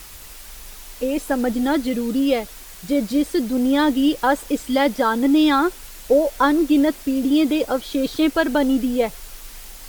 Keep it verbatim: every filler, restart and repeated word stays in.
एह् समझना जरूरी ऐ जे जिस दुनिया गी अस इसलै जानने आं ओह् अनगिनत पीढ़ियें दे अवशेशें पर बनी दी ऐ।